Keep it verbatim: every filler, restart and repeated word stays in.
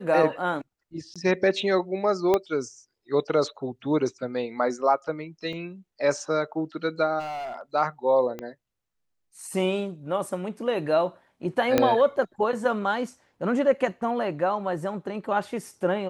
Legal. É, ah. Isso se repete em algumas outras, outras culturas também, mas lá também tem essa cultura da, da argola, né? Sim, nossa, muito legal. E tá aí uma É, outra coisa mais, eu não diria que é tão legal, mas é um trem que eu acho estranho